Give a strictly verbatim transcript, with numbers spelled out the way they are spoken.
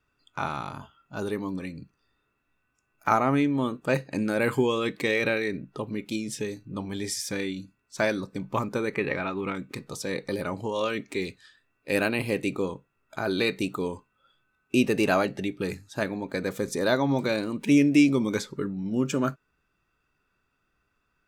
a, a Draymond Green. Ahora mismo, pues, él no era el jugador que era en dos mil quince, dos mil dieciséis, ¿sabes? Los tiempos antes de que llegara Durant, que entonces él era un jugador que era energético, atlético y te tiraba el triple. O sea, como que defensiva era como que un tres and D, como que super mucho más.